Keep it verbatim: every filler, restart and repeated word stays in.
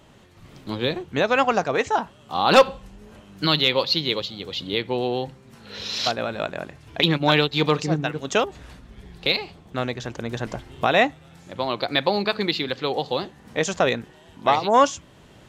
No sé. Mira con con la cabeza. ¡Ah, no! No llego, sí llego, sí llego, sí llego. Vale, vale, vale, vale. Ahí me muero, tío, ¿por qué me muero mucho? ¿Qué? No, no hay que saltar, no hay que saltar. ¿Vale? Me pongo, el me pongo un casco invisible, Flow, ojo, eh. Eso está bien. Vamos.